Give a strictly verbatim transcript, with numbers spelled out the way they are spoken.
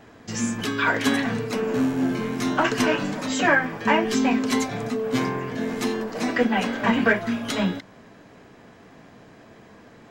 Just hard for him. Okay, sure, I understand. Good night. Happy birthday. Thanks.